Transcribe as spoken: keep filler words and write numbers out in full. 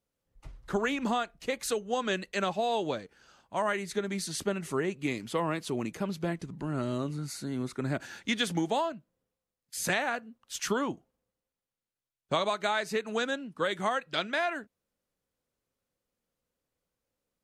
Kareem Hunt kicks a woman in a hallway. All right, he's going to be suspended for eight games. All right, so when he comes back to the Browns, let's see what's going to happen. You just move on. Sad. It's true. Talk about guys hitting women. Greg Hart. Doesn't matter.